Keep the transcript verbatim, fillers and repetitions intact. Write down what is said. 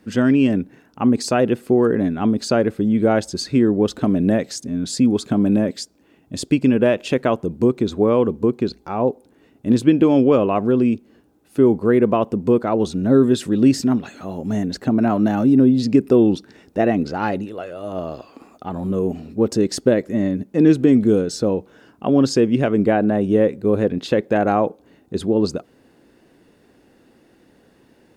journey, and I'm excited for it. And I'm excited for you guys to hear what's coming next and see what's coming next. And speaking of that, check out the book as well. The book is out and it's been doing well. I really feel great about the book. I was nervous releasing. I'm like, oh, man, it's coming out now. You know, you just get those that anxiety like, oh, I don't know what to expect. And and it's been good. So I want to say if you haven't gotten that yet, go ahead and check that out, as well as the